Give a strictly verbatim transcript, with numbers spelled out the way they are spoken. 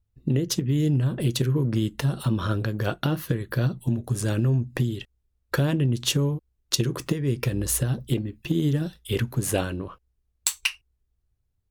n'ekibiina ekirikugaita amahanga ga Africa omu kuzaana omupiira kandi nikyo kirikutebeekanisa emipiira erikuzaanwa.